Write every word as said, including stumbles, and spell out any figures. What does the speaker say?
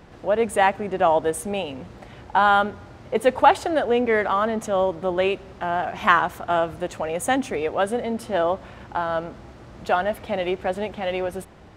What exactly did all this mean? Um, it's a question that lingered on until the late uh, half of the twentieth century. It wasn't until um, John F. Kennedy, President Kennedy was